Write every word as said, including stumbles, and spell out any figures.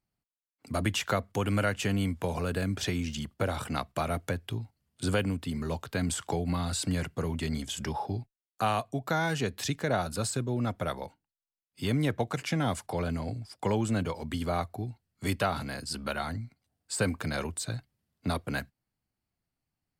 Babička podmračeným pohledem přejíždí prach na parapetu, zvednutým loktem zkoumá směr proudění vzduchu a ukáže třikrát za sebou napravo. Jemně pokrčená v kolenou vklouzne do obýváku, vytáhne zbraň, semkne ruce, napne